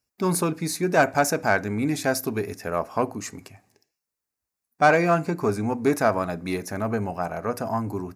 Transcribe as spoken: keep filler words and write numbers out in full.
دون سولپیسیو در پس پرده می نشست و به اعترافها گوش می کرد. برای آنکه کوزیمو بتواند بی‌اعتنا به مقررات آن گروه